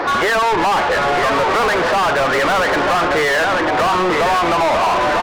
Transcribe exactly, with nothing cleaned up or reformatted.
Gil Martin in the thrilling saga of the American frontier comes along the Mohawk.